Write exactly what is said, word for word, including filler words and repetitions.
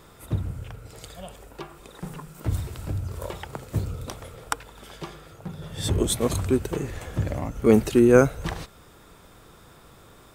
So is nog goed, hè. Ja. Went through, ja.